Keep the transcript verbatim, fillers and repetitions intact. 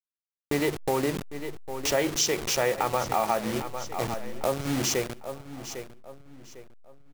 Philip Holim, Syed Sheikh Syed Ahmad Al-Hadi, Ng Yi Sheng,